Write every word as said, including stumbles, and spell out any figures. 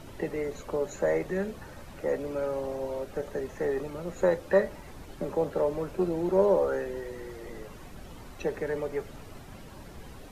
tedesco Seidel, che è il numero, testa di serie numero sette, incontro molto duro e cercheremo di